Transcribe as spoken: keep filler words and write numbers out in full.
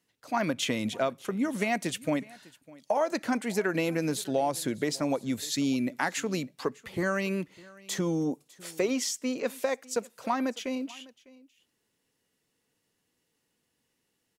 climate change. Uh, from your vantage point, are the countries that are named in this lawsuit, based on what you've seen, actually preparing to face the effects of climate change?